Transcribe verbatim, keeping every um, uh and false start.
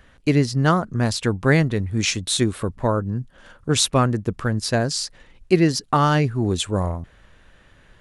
"It is not Master Brandon who should sue for pardon," responded the princess. "It is I who was wrong."